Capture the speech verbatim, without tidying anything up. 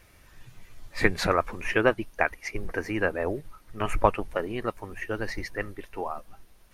Sense la funció de dictat i síntesi de veu, no es pot oferir la funció d'assistent virtual.